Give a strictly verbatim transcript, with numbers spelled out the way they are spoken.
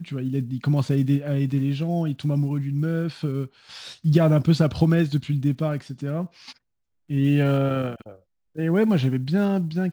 Tu vois, il, aide, il commence à aider, à aider les gens, il tombe amoureux d'une meuf, euh, il garde un peu sa promesse depuis le départ, et cetera. Et, euh, et ouais, moi j'avais bien, bien